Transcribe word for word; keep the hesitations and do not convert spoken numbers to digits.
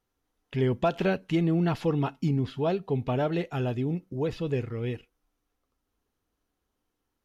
Cleopatra tiene una forma inusual comparable a la de un hueso de roer.